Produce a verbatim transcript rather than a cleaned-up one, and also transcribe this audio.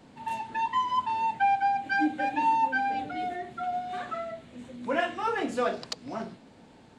We're not moving, so it's one,